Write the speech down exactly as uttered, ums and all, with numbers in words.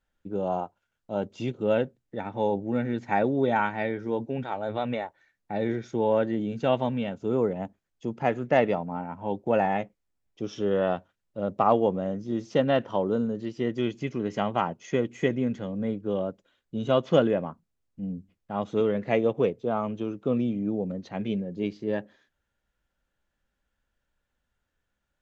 一个呃集合，然后无论是财务呀，还是说工厂那方面，还是说这营销方面，所有人就派出代表嘛，然后过来就是呃把我们就现在讨论的这些就是基础的想法确确定成那个营销策略嘛，嗯，然后所有人开一个会，这样就是更利于我们产品的这些